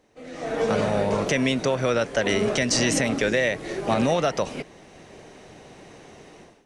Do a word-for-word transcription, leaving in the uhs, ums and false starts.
あの県民投票だったり県知事選挙で、まあ、ノーだと